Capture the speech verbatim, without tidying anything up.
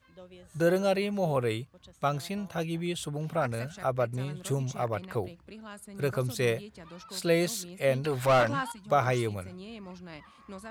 दोरोङारि महरै बांसिन थागिबि सुबुंफ्रानो आबादनि झुम आबादखौ रोखोमसे स्लैश एन्ड बार्न बाहायोमोन।